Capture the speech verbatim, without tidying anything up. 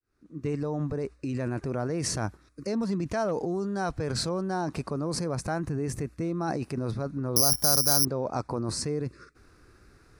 del hombre y la naturaleza. Hemos invitado a una persona que conoce bastante de este tema y que nos va, nos va a estar dando a conocer